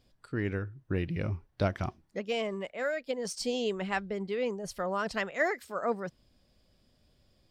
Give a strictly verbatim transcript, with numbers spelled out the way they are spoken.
creator radio dot com. Again, Eric and his team have been doing this for a long time. Eric for over